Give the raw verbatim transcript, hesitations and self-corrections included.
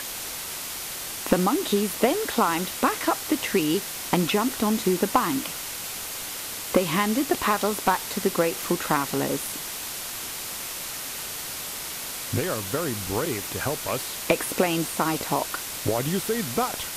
The monkeys then climbed back up the tree and jumped onto the bank. They handed the paddles back to the grateful travelers. "They are very brave to help us," explained Saitok. "Why do you say that?"